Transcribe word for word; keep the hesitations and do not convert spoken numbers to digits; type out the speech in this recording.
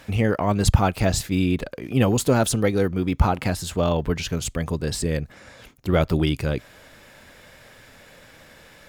And here on this podcast feed, you know, we'll still have some regular movie podcasts as well. We're just going to sprinkle this in throughout the week. Like,